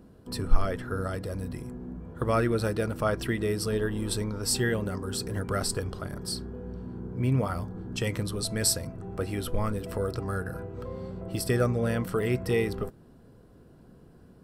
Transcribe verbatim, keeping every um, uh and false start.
to hide her identity. Her body was identified three days later using the serial numbers in her breast implants. Meanwhile, Jenkins was missing, but he was wanted for the murder. He stayed on the lam for eight days before